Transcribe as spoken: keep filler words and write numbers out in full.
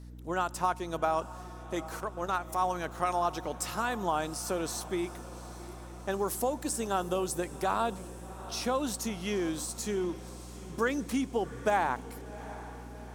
We're not talking about a, we're not following a chronological timeline, so to speak, and we're focusing on those that God chose to use to bring people back